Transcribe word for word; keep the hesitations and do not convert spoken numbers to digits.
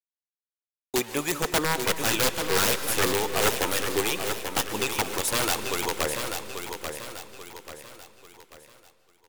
উদ্যোগীসকলৰ প্ৰফাইলত like, follow আৰু comment কৰি আপুনি সম্প্ৰচাৰ লাভ কৰিব পাৰে।